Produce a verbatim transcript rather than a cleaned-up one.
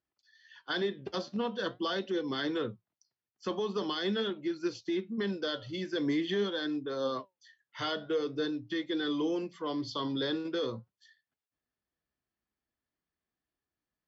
And it does not apply to a minor. Suppose the minor gives a statement that he is a major and uh, had uh, then taken a loan from some lender.